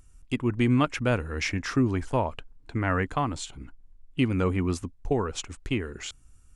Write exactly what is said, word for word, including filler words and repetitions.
It would be much better, she truly thought, to marry Conniston, even though he was the poorest of peers.